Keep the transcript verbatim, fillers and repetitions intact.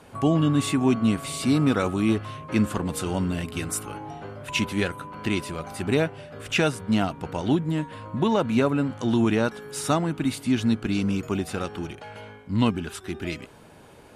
Полнены сегодня все мировые информационные агентства. В четверг, третьего октября, в час дня пополудня, был объявлен лауреат самой престижной премии по литературе – Нобелевской премии.